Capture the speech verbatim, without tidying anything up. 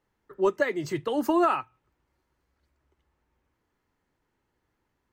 我带你去兜风啊